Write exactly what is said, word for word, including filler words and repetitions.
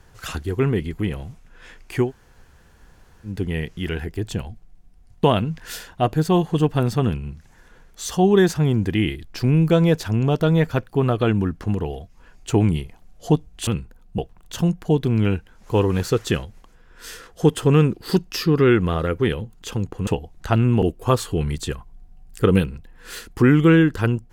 가격을 매기고요. 교 등의 일을 했겠죠. 또한 앞에서 호조 판서는 서울의 상인들이 중강의 장마당에 갖고 나갈 물품으로 종이, 호춘, 목, 청포 등을 거론했었죠. 호초는 후추를 말하고요. 청포는 단목화 소음이죠. 그러면 붉을 단